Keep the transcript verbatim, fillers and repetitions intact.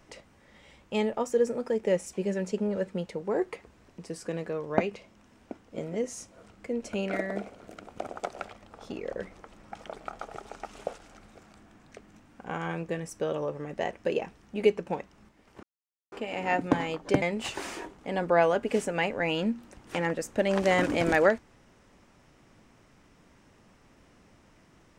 And it also doesn't look like this because I'm taking it with me to work. It's just going to go right in this container here. I'm going to spill it all over my bed, but yeah, you get the point. Okay, I have my bench and umbrella because it might rain, and I'm just putting them in my work.